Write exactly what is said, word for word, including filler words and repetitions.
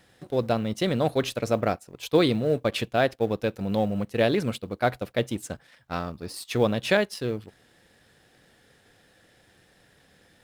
по данной теме, но хочет разобраться, вот что ему почитать по вот этому новому материализму, чтобы как-то вкатиться. А, то есть с чего начать, э,